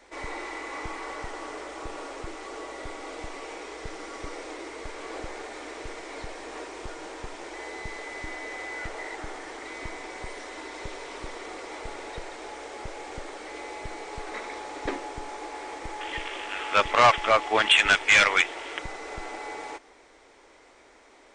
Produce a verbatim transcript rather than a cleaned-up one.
Заправка окончена, первый.